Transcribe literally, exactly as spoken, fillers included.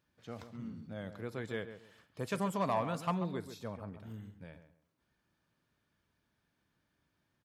음. 네, 그래서 이제 대체 선수가 나오면 사무국에서 지정을 합니다. 음. 네.